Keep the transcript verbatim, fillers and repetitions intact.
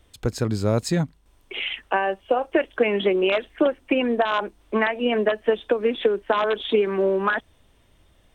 specijalizacija? Softversko inženjerstvo, s tim da nagijem da se što više usavršim u mašinskoj